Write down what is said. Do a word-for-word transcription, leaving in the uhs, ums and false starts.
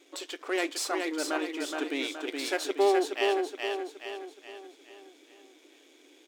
to create something that manages to be accessible and